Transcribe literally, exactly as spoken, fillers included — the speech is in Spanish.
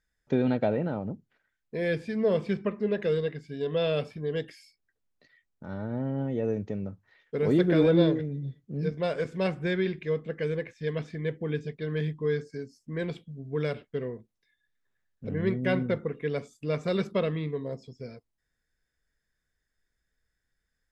de una cadena, ¿o no? Eh, sí, no, sí es parte de una cadena que se llama Cinemex, Ah, ya te entiendo. pero Oye, esta pero cadena igual, ¿mm? es más, es más débil que otra cadena que se llama Cinépolis aquí en México, es, es menos popular, pero a mí me Mm, encanta porque las, la sala es para mí nomás, o sea,